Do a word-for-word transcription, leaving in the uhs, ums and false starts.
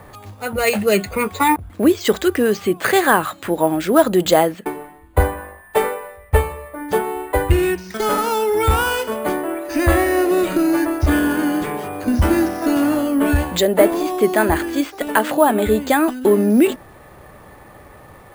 Ah bah il doit être content. Oui, surtout que c'est très rare pour un joueur de jazz. Jon Batiste est un artiste afro-américain au multi